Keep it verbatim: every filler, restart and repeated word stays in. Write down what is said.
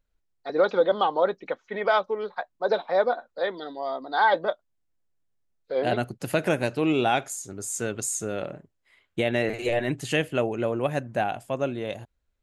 انا دلوقتي بجمع موارد تكفيني بقى طول الح... مدى الحياه بقى، فاهم؟ ما انا ما انا قاعد بقى، انا فاهمني؟ كنت فاكرك هتقول العكس، بس بس يعني يعني انت شايف لو لو الواحد فضل